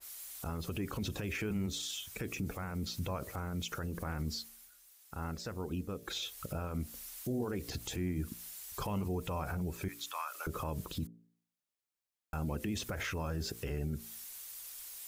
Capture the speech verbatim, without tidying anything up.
Um, so I do consultations, coaching plans, diet plans, training plans, and several ebooks, um, all related to carnivore diet, animal foods diet, low carb, keto. Um, I do specialize in